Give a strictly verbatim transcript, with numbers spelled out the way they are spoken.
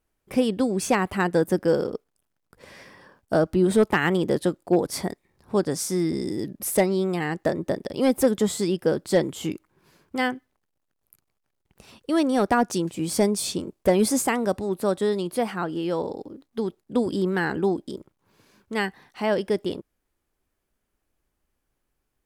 可以录下他的这个呃，比如说打你的这个过程，或者是声音啊等等的，因为这个就是一个证据。那因为你有到警局申请，等于是三个步骤，就是你最好也有录录音嘛，录影。那还有一个点，